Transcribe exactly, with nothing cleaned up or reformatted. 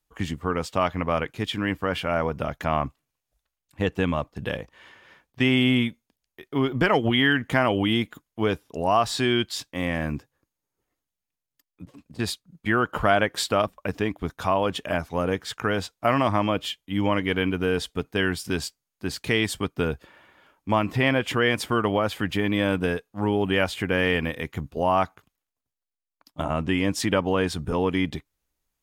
because you've heard us talking about it, kitchen refresh iowa dot com. Hit them up today. The it's been a weird kind of week with lawsuits and just bureaucratic stuff, I think, with college athletics. Chris, I don't know how much you want to get into this, but there's this this case with the Montana transfer to West Virginia that ruled yesterday, and it, it could block uh, the N C double A's ability to